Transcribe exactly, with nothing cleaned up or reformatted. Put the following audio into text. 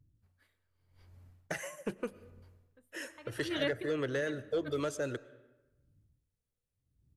بس في حاجة مفيش تانية غير حاجة كده؟ فيهم اللي هي التوب مثلا؟